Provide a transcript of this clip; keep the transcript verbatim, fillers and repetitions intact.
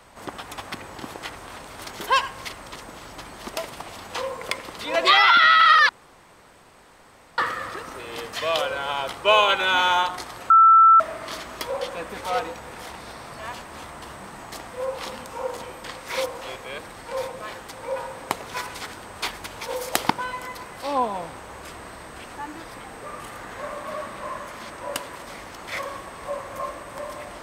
Buona, buona! Sette pari. Oh!